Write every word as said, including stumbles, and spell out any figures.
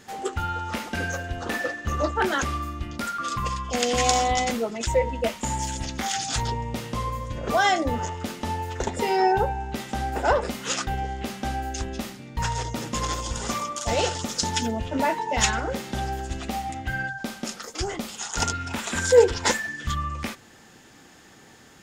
Open up. And we'll make sure he gets one, two, oh. Right? And then we'll come back down. One, two.